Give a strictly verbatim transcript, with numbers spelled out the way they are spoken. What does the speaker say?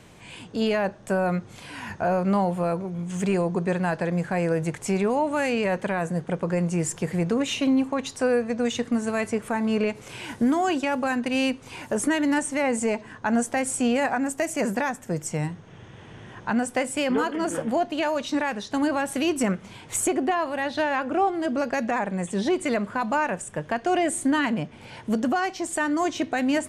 И от нового в Рио губернатора Михаила Дегтярева, и от разных пропагандистских ведущих, не хочется ведущих называть их фамилии. Но я бы, Андрей, с нами на связи Анастасия. Анастасия, здравствуйте. Анастасия Магнус, вот я очень рада, что мы вас видим. Всегда выражаю огромную благодарность жителям Хабаровска, которые с нами в два часа ночи по местному